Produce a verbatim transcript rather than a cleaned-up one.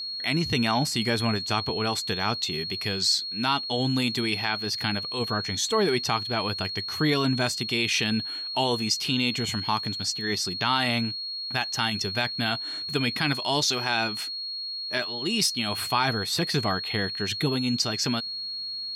Anything else that you guys wanted to talk about? What else stood out to you? Because not only do we have this kind of overarching story that we talked about with like the Creel investigation, all of these teenagers from Hawkins mysteriously dying, that tying to Vecna, but then we kind of also have at least, you know, five or six of our characters going into like some of